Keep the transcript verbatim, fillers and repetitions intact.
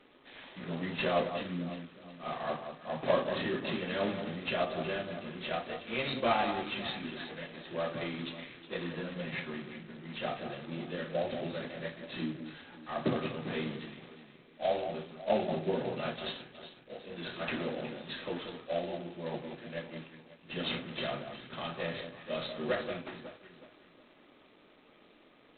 you know, reach out to our, our partners here at T and L. You can reach out to them. You can reach out to anybody that you see that's connected to our page that is in the ministry. You can reach out to them. We, there are multiples that are connected to our personal page all over, all over the world, not just in this country or on the East Coast, all over the world. We're connected. Just reach out and contact us directly.